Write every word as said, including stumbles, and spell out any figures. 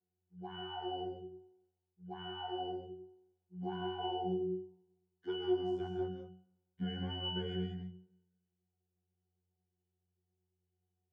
Game on, baby.